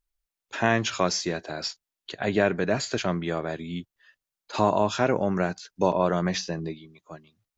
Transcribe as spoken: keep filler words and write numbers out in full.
پنج خاصیت است که اگر به دستشان بیاوری تا آخر عمرت با آرامش زندگی میکنی.